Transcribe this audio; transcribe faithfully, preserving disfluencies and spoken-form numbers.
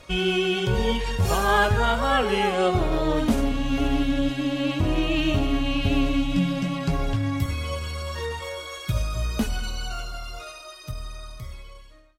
把它留意。